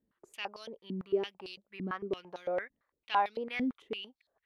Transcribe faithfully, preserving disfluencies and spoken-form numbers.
hexagon India gate বিমানবন্দৰৰ terminal three